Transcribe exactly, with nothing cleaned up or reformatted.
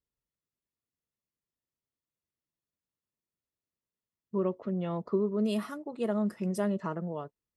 그렇군요. 그 부분이 한국이랑은 굉장히 다른 것 같아요.